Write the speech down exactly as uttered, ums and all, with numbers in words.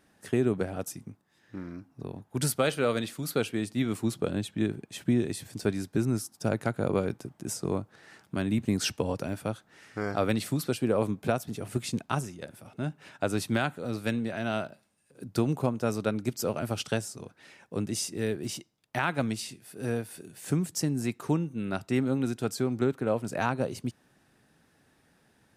Credo beherzigen. Hm. So. Gutes Beispiel, auch wenn ich Fußball spiele, ich liebe Fußball. Ich spiele, ich spiele, ich finde zwar dieses Business total kacke, aber das ist so mein Lieblingssport einfach. Ja. Aber wenn ich Fußball spiele auf dem Platz, bin ich auch wirklich ein Assi einfach, ne? Also ich merke, also wenn mir einer dumm kommt, da so, dann gibt's auch einfach Stress so. Und ich, äh, ich ärgere mich äh, fünfzehn Sekunden, nachdem irgendeine Situation blöd gelaufen ist, ärgere ich mich